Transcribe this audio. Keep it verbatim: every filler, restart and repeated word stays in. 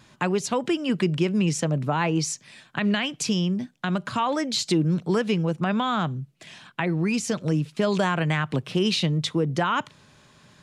I was hoping you could give me some advice. I'm nineteen. I'm a college student living with my mom. I recently filled out an application to adopt